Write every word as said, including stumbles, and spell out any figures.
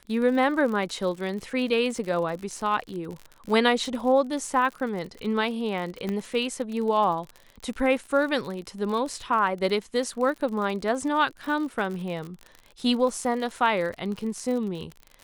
You remember, my children, three days ago I besought you, when I should hold this sacrament in my hand in the face of you all, to pray fervently to the Most High that if this work of mine does not come from him, he will send a fire and consume me.